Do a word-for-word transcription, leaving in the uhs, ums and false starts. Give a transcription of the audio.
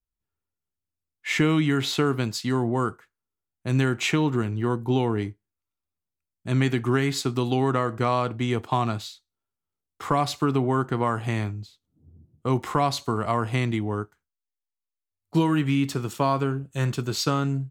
Show your servants your work, and their children your glory. And may the grace of the Lord our God be upon us. Prosper the work of our hands. O prosper our handiwork. Glory be to the Father, and to the Son,